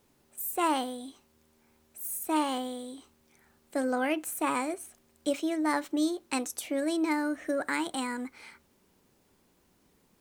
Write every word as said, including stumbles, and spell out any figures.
Say, say. The Lord says, if you love me and truly know who I am,